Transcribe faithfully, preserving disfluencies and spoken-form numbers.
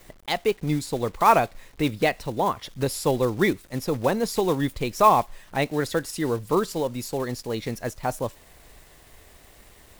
epic new solar product they've yet to launch, the Solar Roof. And so when the Solar Roof takes off, I think we're going to start to see a reversal of these solar installations as Tesla